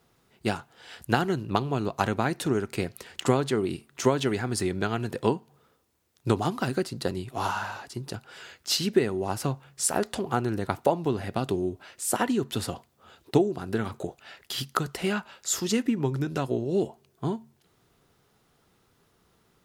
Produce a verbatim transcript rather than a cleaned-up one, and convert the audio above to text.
야, 나는 막말로 아르바이트로 이렇게 드러저리, 드러저리 하면서 연명하는데 어? 너 망가 아이가 진짜니? 와, 진짜 집에 와서 쌀통 안을 내가 펌블 해봐도 쌀이 없어서 도우 만들어갖고 기껏해야 수제비 먹는다고. 어?